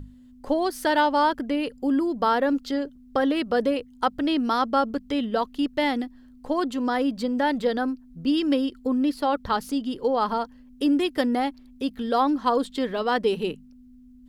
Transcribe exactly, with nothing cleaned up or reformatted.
खो सरावाक दे उलु बारम च पले बधे अपने मां बब्ब ते लौह्की भैन खो जुमाई जिंदा जनम बीह् मई उन्नी सौ ठासी गी होआ हा, इं'दे कन्नै इक लान्गहाउस च र'वा दे हे।